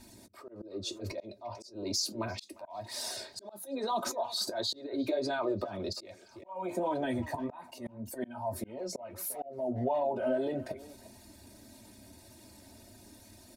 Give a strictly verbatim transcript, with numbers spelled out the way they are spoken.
privilege of getting utterly smashed by. So my fingers are crossed, actually, that he goes out with a bang this year. Well, we can always make a comeback in three and a half years, like former world and Olympic